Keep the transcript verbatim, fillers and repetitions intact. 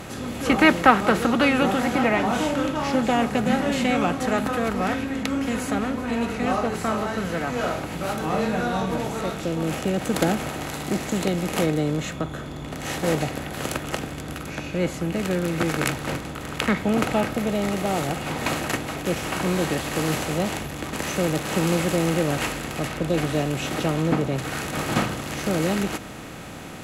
Step tahtası. Bu da yüz otuz iki liraymış. Şurada arkada şey var. Traktör var. Pilsa'nın bin iki yüz doksan dokuz lira. Sektörün fiyatı da üç yüz elli TL'ymiş bak. Şöyle. Resimde görüldüğü gibi. Bunun farklı bir rengi daha var. Dur, bunu da göstereyim size. Şöyle kırmızı rengi var. Bak bu da güzelmiş. Canlı bir renk. Şöyle bir